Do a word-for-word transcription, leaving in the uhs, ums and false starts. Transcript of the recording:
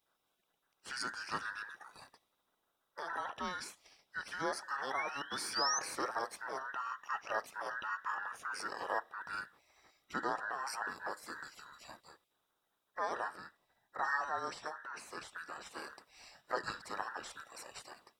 چیز دیگری نمی‌گوید. اما نیست یکی از امورهای بسیار ثروتمند و قدرتمند دولت‌فیض عرب بوده که در ناصلیت زندگی می‌کردند. به علاوه رعایایش را دوستش می‌داشتند و احترامش می‌گذاشتند.